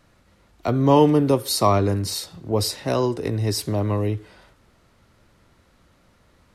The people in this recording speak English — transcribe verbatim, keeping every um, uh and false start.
A moment of silence was held in his memory.